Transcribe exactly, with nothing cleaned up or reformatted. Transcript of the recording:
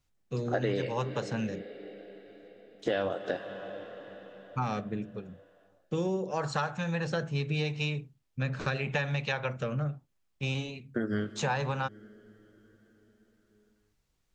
तो वो अरे, मुझे बहुत पसंद है। क्या बात है। हाँ बिल्कुल। तो और साथ में मेरे साथ ये भी है कि मैं खाली टाइम में क्या करता हूँ ना, कि हम्म। चाय बना